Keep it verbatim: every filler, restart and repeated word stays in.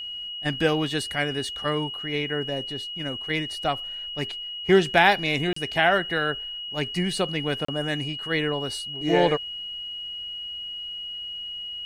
And Bill was just kind of this co-creator that just, you know, created stuff like, here's Batman, here's the character, like do something with him. And then he created all this world. Yeah.